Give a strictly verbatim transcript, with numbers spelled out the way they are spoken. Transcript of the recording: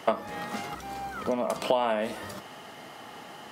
I'm gonna apply